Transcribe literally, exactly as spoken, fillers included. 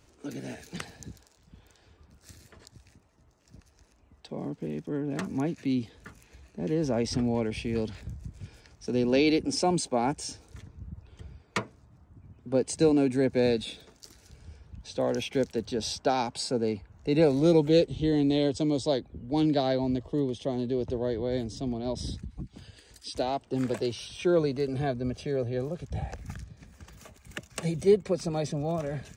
Look at that. Tar paper, that might be, that is ice and water shield. So they laid it in some spots, but still no drip edge. Starter strip that just stops. So they, they did a little bit here and there. It's almost like one guy on the crew was trying to do it the right way and someone else stopped them, but they surely didn't have the material here. Look at that. They did put some ice and water.